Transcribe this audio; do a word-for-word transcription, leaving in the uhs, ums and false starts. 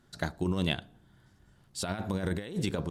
naskah kunonya. Sangat menghargai jika